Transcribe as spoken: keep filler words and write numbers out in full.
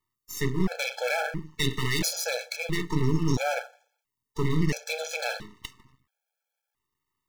Según el Corán, el paraíso se describe como un lugar con un destino final.